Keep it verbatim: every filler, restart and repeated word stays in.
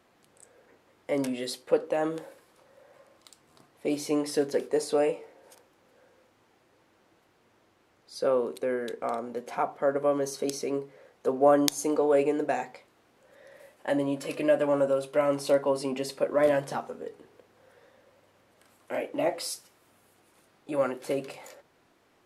and you just put them facing so it's like this way. So they're um, the top part of them is facing the one single leg in the back. And then you take another one of those brown circles and you just put right on top of it. Alright, next you want to take